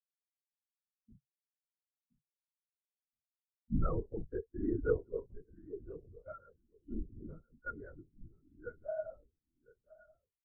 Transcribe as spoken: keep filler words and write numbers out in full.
Não, com certeza, com certeza, cara. Caminhando.